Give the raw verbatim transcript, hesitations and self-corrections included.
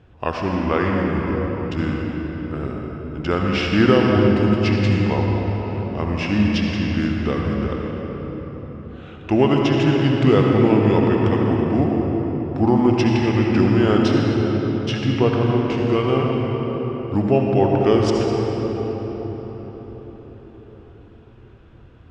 আসল লাইন যে যে আমি সেরা বন্ধুর চিঠি পাবো, আমি সেই চিঠিদের দাবিদার। তোমাদের চিঠির কিন্তু এখনো আমি অপেক্ষা করব। পুরনো চিঠি অনেক জমে আছে। চিঠি পাঠানোর ঠিকানা রূপম পডকাস্ট,